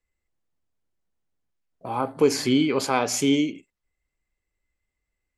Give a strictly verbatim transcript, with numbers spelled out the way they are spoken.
Ah, pues sí, o sea, sí,